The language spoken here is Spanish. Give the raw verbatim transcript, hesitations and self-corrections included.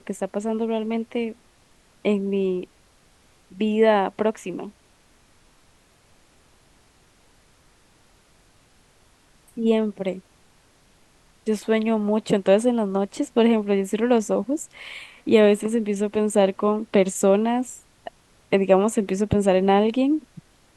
que está pasando realmente en mi vida próxima. Siempre. Yo sueño mucho, entonces en las noches, por ejemplo, yo cierro los ojos y a veces empiezo a pensar con personas, eh, digamos, empiezo a pensar en alguien